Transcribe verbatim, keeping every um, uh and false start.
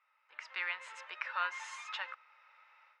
experiences because Czech